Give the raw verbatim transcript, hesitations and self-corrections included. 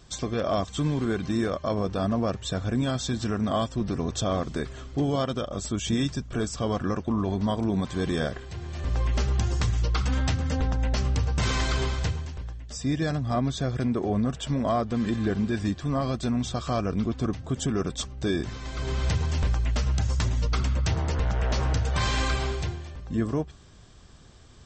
Ve Akçı Nurverdi'yi avadana varıp şäherin ýaşaýjylaryny atudylygy çağırdy. Bu barada Associated Press habarlar gullugy maglumat berýär. Siriýanyň Hama şäherinde on üç müň adam ellerinde zeytun ağacynyň şahalaryny götürüp köçelere çykdy. Ýewropa